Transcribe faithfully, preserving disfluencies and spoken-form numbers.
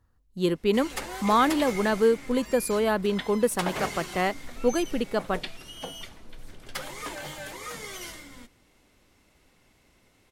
இருப்பினும், மாநில உணவு புளித்த சோயாபீன் கொண்டு சமைக்கப்பட்ட புகைபிடிக்கப்பட்ட